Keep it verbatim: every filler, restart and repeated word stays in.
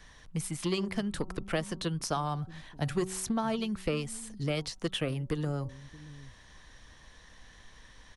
Missus Lincoln took the President's arm and with smiling face led the train below.